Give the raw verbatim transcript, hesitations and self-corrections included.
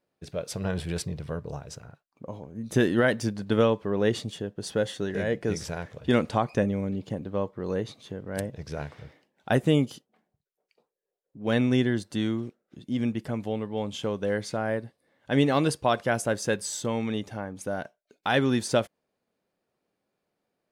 but sometimes we just need to verbalize that. Oh, to, right. To, to develop a relationship, especially, right? Because exactly. if you don't talk to anyone, you can't develop a relationship, right? Exactly. I think when leaders do even become vulnerable and show their side, I mean, on this podcast, I've said so many times that I believe suffering